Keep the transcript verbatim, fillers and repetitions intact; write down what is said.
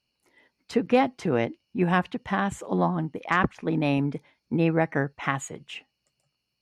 To get to it, you have to pass along the aptly named Kneerecker Passage.